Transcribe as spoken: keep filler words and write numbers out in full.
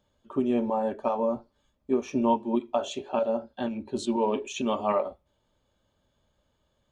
Kunio Maekawa, Yoshinobu Ashihara, and Kazuo Shinohara.